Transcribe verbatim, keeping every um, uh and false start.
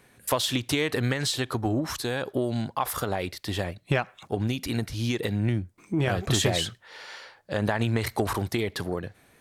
faciliteert een menselijke behoefte om afgeleid te zijn. Ja. Om niet in het hier en nu ja, uh, te precies. zijn. En daar niet mee geconfronteerd te worden.